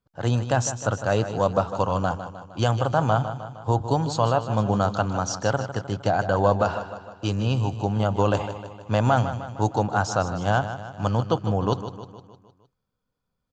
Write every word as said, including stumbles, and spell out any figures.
ringkas terkait wabah corona. Yang pertama, hukum sholat menggunakan masker ketika ada wabah. Ini hukumnya boleh. Memang hukum asalnya menutup mulut